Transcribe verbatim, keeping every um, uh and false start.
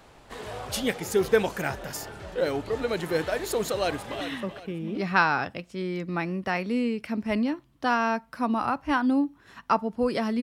Tinha que ser os demokratas. É, o problema de verdade são os salários baixos. Okay. Jeg har rigtig mange dejlige kampagner, der kommer op her nu. Apropos, jeg har lige